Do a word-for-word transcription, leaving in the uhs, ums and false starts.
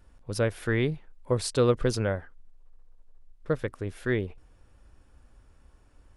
Was I free or still a prisoner? Perfectly free.